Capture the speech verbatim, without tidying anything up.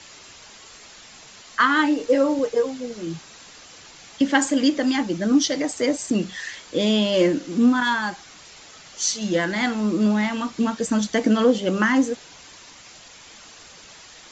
Ai, eu, eu que facilita a minha vida. Não chega a ser assim, é, uma tia, né? Não, não é uma, uma questão de tecnologia, mas